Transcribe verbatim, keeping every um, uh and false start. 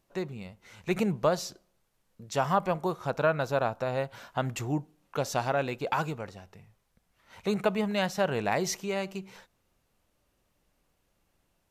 بھی ہیں، لیکن بس جہاں پہ ہم کو خطرہ نظر آتا ہے ہم جھوٹ کا سہارا لے کے آگے بڑھ جاتے ہیں. لیکن کبھی ہم نے ایسا ریلائز کیا ہے کہ